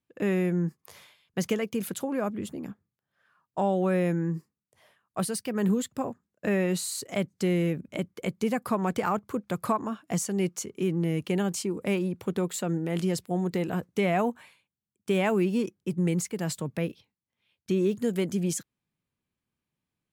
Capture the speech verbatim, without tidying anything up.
Øh, man skal heller ikke dele fortrolige oplysninger. Og, øh, og så skal man huske på, øh, at, øh, at, at det, der kommer, det output, der kommer af sådan et en generativ A I-produkt, som alle de her sprogmodeller, det er jo, det er jo ikke et menneske, der står bag. Det er ikke nødvendigvis